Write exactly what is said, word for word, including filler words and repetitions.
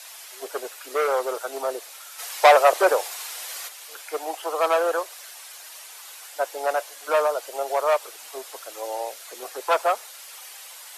mucho el esquileo de los animales, valga, pero es que muchos ganaderos la tengan acumulada, la tengan guardada, porque es un producto que no, que no se pasa,